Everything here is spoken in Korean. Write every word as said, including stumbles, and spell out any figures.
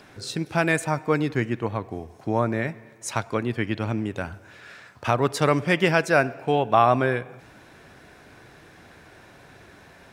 심판의 사건이 되기도 하고 구원의 사건이 되기도 합니다. 바로처럼 회개하지 않고 마음을